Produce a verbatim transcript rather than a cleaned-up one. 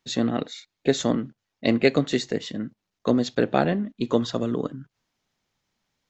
professionals: què són, en què consisteixen, com es preparen i com s'avaluen.